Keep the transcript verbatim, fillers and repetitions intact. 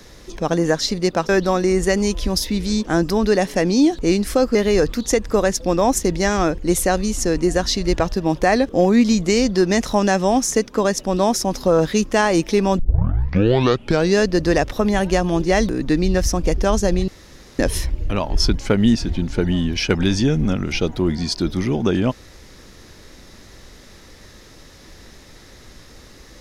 par les archives départementales. Dans les années qui ont suivi, un don de la famille. Et une fois que toute cette correspondance, eh bien, les services des archives départementales ont eu l'idée de mettre en avant cette correspondance entre Rita et Clément. La période de la Première Guerre mondiale de mille neuf cent quatorze à mille neuf cent neuf. Alors, cette famille, c'est une famille chablaisienne. Le château existe toujours d'ailleurs.